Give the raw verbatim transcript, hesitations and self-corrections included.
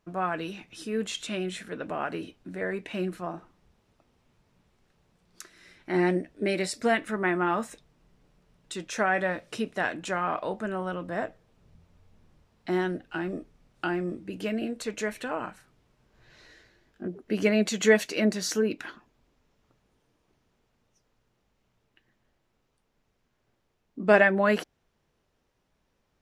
body. Huge change for the body. Very painful. And made a splint for my mouth to try to keep that jaw open a little bit. And I'm I'm beginning to drift off. I'm beginning to drift into sleep. But I'm waking